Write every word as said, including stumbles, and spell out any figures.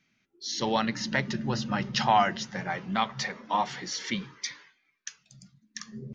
So unexpected was my charge that I knocked him off his feet.